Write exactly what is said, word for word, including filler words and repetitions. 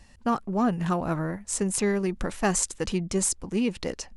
Not one, however, sincerely professed that he disbelieved it.